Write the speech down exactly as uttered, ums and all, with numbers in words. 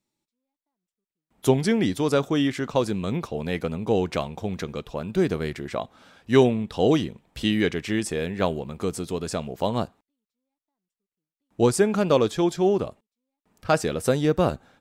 总经理坐在会议室靠近门口那个能够掌控整个团队的位置上，用投影批阅着之前让我们各自做的项目方案。我先看到了秋秋的，他写了三页半，